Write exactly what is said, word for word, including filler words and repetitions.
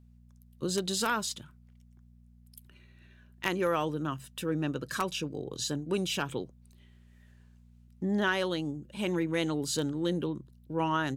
It was a disaster. And you're old enough to remember the culture wars and Windshuttle nailing Henry Reynolds and Lyndall Ryan